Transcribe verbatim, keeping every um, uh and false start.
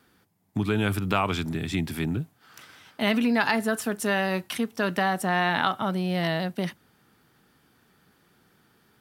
Moet alleen even de daders zien te vinden. En hebben jullie nou uit dat soort uh, cryptodata, al, al die uh,